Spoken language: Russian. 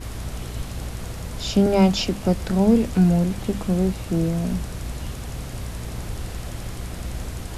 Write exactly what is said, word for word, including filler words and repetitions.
Щенячий патруль мультик в эфире.